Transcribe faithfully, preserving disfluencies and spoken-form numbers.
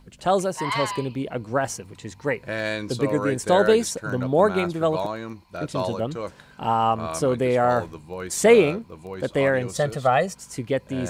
which tells us Intel's going to be aggressive, which is great. And the so bigger right the install there, base, the more the game developers That's all into them. Um, um, so they are the voice, saying uh, the that they are incentivized to get these